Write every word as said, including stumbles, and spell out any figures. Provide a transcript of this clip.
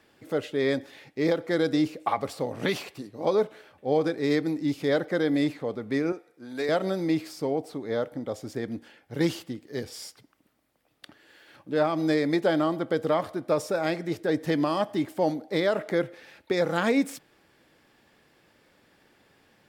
verstehen, ärgere dich, aber so richtig, oder? Oder eben, ich ärgere mich oder will lernen, mich so zu ärgern, dass es eben richtig ist. Und wir haben miteinander betrachtet, dass eigentlich die Thematik vom Ärger bereits